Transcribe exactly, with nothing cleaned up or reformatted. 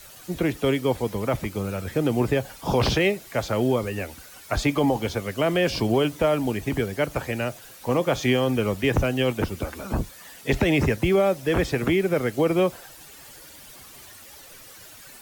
Centro Histórico Fotográfico de la región de Murcia, José Casaú Avellán, así como que se reclame su vuelta al municipio de Cartagena con ocasión de los diez años de su traslado. Esta iniciativa debe servir de recuerdo